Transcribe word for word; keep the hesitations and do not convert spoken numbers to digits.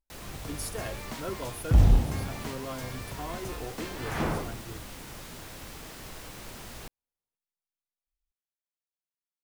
Instead, mobile phone users have to rely on Thai or English as language.